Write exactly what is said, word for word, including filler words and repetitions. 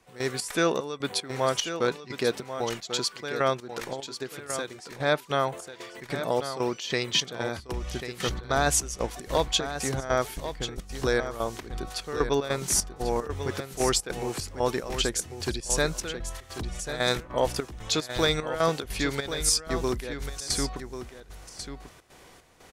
Maybe still a little bit too much, but you get the point. Just play around with all the different settings you have now. You can also change the, the different masses of the object you have. You can play around with the turbulence or with the force that moves all the objects into the center. And after just playing around a few minutes, you will get super